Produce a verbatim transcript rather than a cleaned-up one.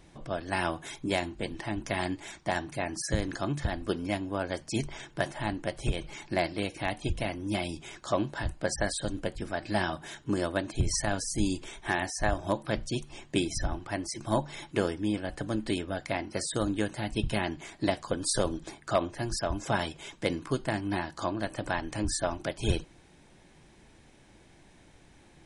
ป.ลาวอย่างเป็นทางการตามการเชิญของท่านบุญยังวรจิตประธานประเทศและเลขาธิการใหญ่ของพรรคประชาชนปฏิวัติลาวเมื่อวันที่ยี่สิบสี่หายี่สิบหกพฤศจิกายนปีสองพันสิบหกโดยมีรัฐมนตรีว่าการกระทรวงโยธาธิการและขนส่งของทั้งสองฝ่ายเป็นผู้ต่างหน้าของรัฐบาลทั้งสองประเทศ